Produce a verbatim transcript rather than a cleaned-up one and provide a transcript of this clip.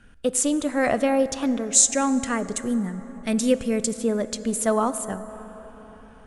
It seemed to her a very tender, strong tie between them, and he appeared to feel it to be so also.